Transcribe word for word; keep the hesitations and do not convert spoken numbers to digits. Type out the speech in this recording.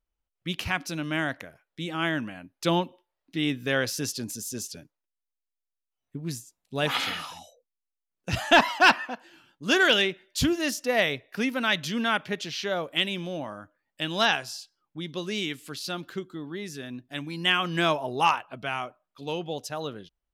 Be Captain America. Be Iron Man. Don't be their assistant's assistant. It was life-changing. Wow. Literally, to this day, Cleve and I do not pitch a show anymore unless we believe for some cuckoo reason, and we now know a lot about global television,